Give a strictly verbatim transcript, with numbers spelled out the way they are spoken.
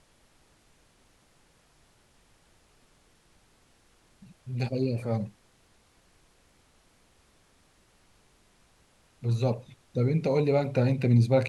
دي حقيقة فعلا. بالظبط. طب انت قول لي بقى، انت انت بالنسبة لك